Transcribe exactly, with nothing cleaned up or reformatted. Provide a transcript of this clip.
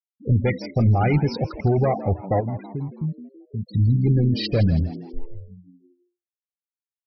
und wächst von Mai bis Oktober auf Baumstümpfen und liegenden Stämmen.